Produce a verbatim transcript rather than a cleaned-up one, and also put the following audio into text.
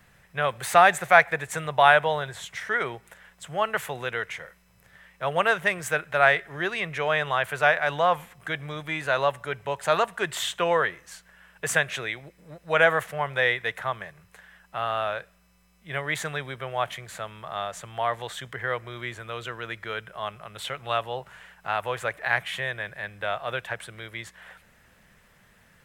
No, besides the fact that it's in the Bible and it's true, it's wonderful literature. Now, one of the things that, that I really enjoy in life is I, I love good movies, I love good books, I love good stories, essentially, w- whatever form they, they come in. Uh, you know, recently we've been watching some uh, some Marvel superhero movies, and those are really good on, on a certain level. Uh, I've always liked action and, and uh, other types of movies.